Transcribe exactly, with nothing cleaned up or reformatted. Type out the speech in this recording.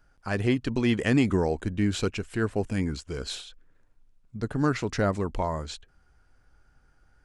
I'd hate to believe any girl could do such a fearful thing as this." The commercial traveler paused.